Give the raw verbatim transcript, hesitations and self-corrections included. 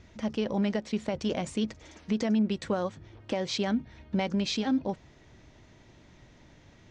থাকে omega three fatty acid, vitamin B twelve, calcium, magnesium ও